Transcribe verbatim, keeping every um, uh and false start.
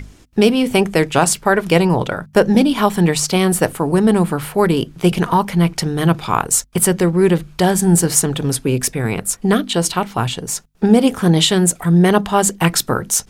Maybe you think they're just part of getting older, but Midi Health understands that for women over forty, they can all connect to menopause. It's at the root of dozens of symptoms we experience, not just hot flashes. Midi clinicians are menopause experts.